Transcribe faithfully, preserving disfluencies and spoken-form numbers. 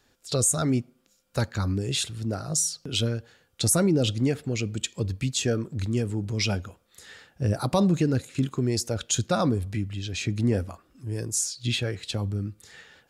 czasami taka myśl w nas, że czasami nasz gniew może być odbiciem gniewu Bożego. A Pan Bóg jednak w kilku miejscach czytamy w Biblii, że się gniewa. Więc dzisiaj chciałbym